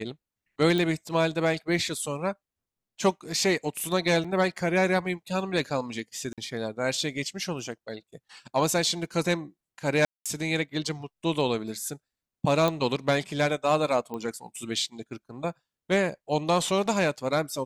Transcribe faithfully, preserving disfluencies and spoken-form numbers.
diyelim. Böyle bir ihtimalde belki beş yıl sonra çok şey otuzuna geldiğinde belki kariyer yapma imkanı bile kalmayacak istediğin şeylerde. Her şey geçmiş olacak belki. Ama sen şimdi kat- hem kariyer istediğin yere gelince mutlu da olabilirsin. Paran da olur. Belki ileride daha da rahat olacaksın otuz beşinde kırkında. Ve ondan sonra da hayat var abi. Sen